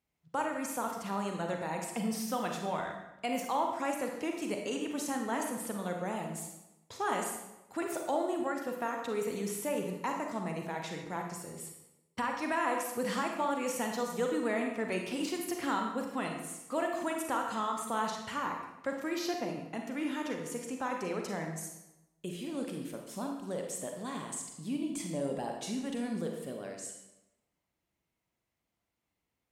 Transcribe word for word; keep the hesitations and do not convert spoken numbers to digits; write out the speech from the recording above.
buttery soft Italian leather bags, and so much more. And is all priced at fifty to eighty percent less than similar brands. Plus, Quince only works with factories that use safe and ethical manufacturing practices. Pack your bags with high-quality essentials you'll be wearing for vacations to come with Quince. Go to quince.com slash pack for free shipping and three hundred sixty-five day returns. If you're looking for plump lips that last, you need to know about Juvederm lip fillers.